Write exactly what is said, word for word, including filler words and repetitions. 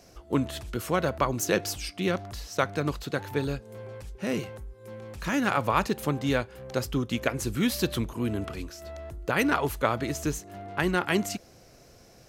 Und bevor der Baum selbst stirbt, sagt er noch zu der Quelle: Hey, keiner erwartet von dir, dass du die ganze Wüste zum Grünen bringst. Deine Aufgabe ist es, einer einzigen